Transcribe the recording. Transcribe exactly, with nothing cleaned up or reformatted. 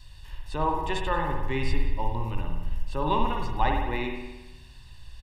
So just starting with basic aluminum. So aluminum is lightweight,